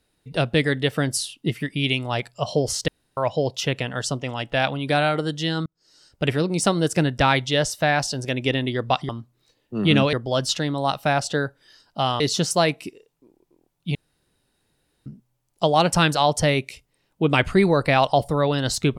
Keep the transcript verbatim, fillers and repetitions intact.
a bigger difference if you're eating like a whole steak or a whole chicken or something like that when you got out of the gym. But if you're looking at something that's going to digest fast and is going to get into your body, mm-hmm. you know, your bloodstream a lot faster, um, it's just like, you know, a lot of times I'll take with my pre-workout, I'll throw in a scoop